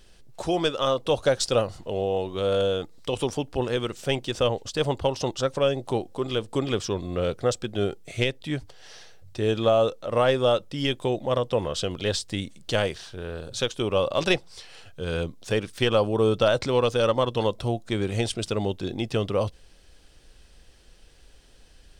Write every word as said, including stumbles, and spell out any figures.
Komið að Doc Extra og uh, Doktor Fútból hefur fengið þá Stefán Pálsson sagnfræðing og Gunnleif Gunnleifsson uh, knattspyrnu hetju til að ræða Diego Maradona sem lést í gær uh, sextugur að aldri. Uh, þeir félagar voru auðvitað ellefu ára þegar Maradona tók yfir heimsmeistaramótið nítján hundruð áttatíu.